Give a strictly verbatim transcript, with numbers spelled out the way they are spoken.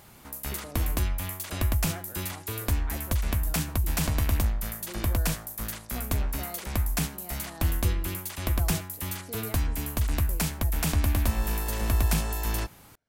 people know forever, possibly. I personally know some people, they were formula fed, and uh, they developed celiac disease. They had